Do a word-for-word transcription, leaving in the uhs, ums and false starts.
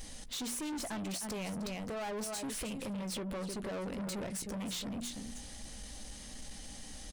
She seemed to understand, though I was too faint and miserable to go into explanation.